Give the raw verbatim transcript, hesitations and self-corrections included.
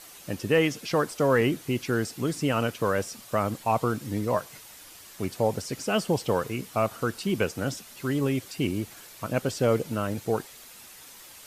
And today's short story features Luciana Torres from Auburn, New York. We told the successful story of her tea business, Three Leaf Tea, on episode nine forty.